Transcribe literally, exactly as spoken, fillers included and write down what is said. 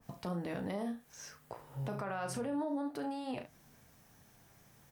あったんだよね。すごい。だからそれも本当に